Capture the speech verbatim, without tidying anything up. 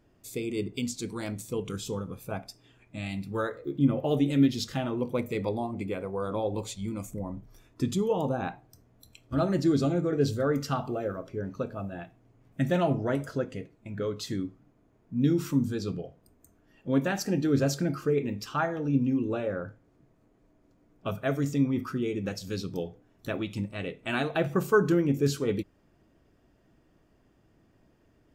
faded Instagram filter sort of effect, and where, you know, all the images kind of look like they belong together, where it all looks uniform. To do all that, what I'm going to do is I'm going to go to this very top layer up here and click on that. And then I'll right click it and go to New from Visible. And what that's going to do is that's going to create an entirely new layer of everything we've created that's visible that we can edit. And I, I prefer doing it this way because